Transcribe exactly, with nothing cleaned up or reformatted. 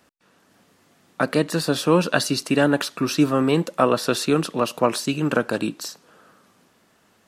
Aquests assessors assistiran exclusivament a les sessions les quals siguin requerits.